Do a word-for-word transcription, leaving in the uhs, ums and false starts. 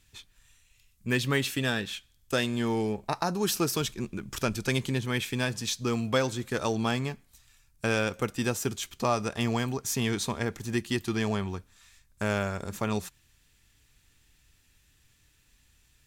Nas meias finais tenho... Há, há duas seleções... Que... Portanto, eu tenho aqui nas meias finais isto da Bélgica-Alemanha, a partida a ser disputada em Wembley. Sim, eu sou... a partir daqui é tudo em Wembley. Uh, a Final